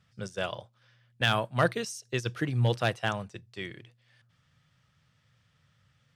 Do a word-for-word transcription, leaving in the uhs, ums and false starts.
Mizell. Now, Marcus is a pretty multi-talented dude.